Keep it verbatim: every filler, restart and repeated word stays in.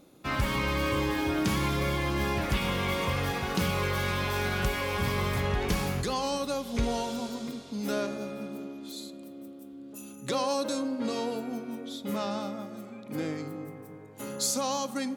God of wonders, God who knows my name, sovereign